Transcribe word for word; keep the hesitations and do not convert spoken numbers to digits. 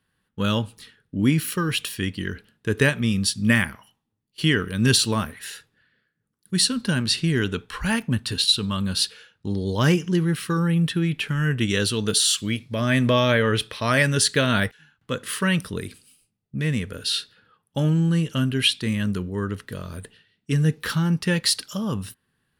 Well, we first figure that that means now, here in this life. We sometimes hear the pragmatists among us lightly referring to eternity as, oh, the sweet by and by, or as pie in the sky. But frankly, many of us only understand the Word of God in the context of